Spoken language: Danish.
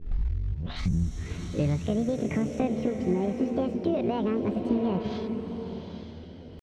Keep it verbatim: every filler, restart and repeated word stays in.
Eller skal det ikke koste fem tusind? Og jeg synes, det er så dyrt hver gang, og så tænker jeg,